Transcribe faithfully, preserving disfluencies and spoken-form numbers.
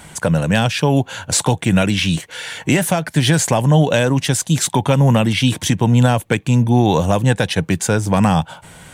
s Kamilem Jášou, skoky na lyžích. Je fakt, že slavnou éru českých skokanů na lyžích připomíná v Pekingu hlavně ta čepice zvaná